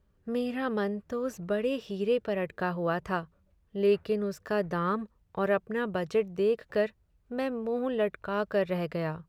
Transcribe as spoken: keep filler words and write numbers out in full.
मेरा मन तो उस बड़े हीरे पर अटका हुआ था, लेकिन उसका दाम और अपना बजट देखकर मैं मुँह लटका कर रह गया।